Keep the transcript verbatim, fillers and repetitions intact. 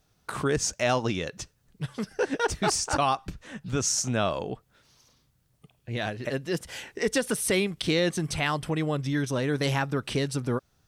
Chris Elliott to stop the snow. Yeah, it's, it's just the same kids in town twenty-one years later. They have their kids of their